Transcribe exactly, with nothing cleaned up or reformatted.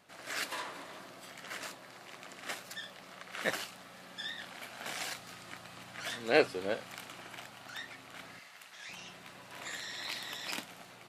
That's in it.